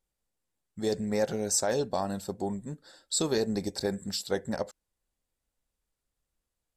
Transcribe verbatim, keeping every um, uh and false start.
Werden mehrere Seilbahnen verbunden, so werden die getrennten Strecken